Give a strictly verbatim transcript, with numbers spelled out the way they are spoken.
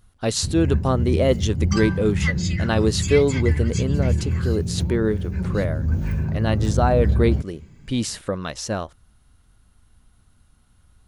I stood upon the edge of the great ocean, and I was filled with an inarticulate spirit of prayer, and I desired greatly peace from myself.